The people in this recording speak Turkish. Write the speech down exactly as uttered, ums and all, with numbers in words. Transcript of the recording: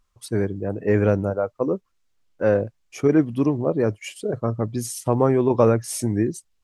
çok severim yani evrenle alakalı. Ee, şöyle bir durum var ya, düşünsene kanka, biz Samanyolu galaksisindeyiz.